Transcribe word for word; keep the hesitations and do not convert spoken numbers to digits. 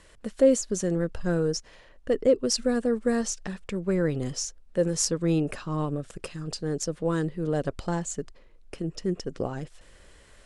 The face was in repose, but it was rather rest after weariness than the serene calm of the countenance of one who led a placid, contented life.